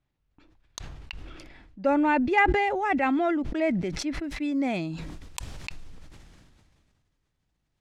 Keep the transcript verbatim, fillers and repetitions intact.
Dɔnɔa bia be woaɖe mɔlu kple detsi ƒiƒi nɛ.